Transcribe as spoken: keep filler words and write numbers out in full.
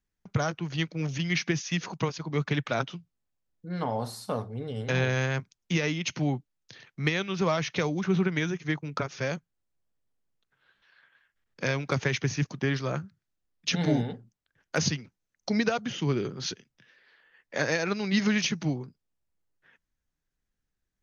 prato vinha com um vinho específico pra você comer aquele prato. Nossa, menino. É, e aí, tipo, menos eu acho que é a última sobremesa que veio com um café. É um café específico deles lá. Tipo, uhum. assim, comida absurda. Assim. Era num nível de, tipo...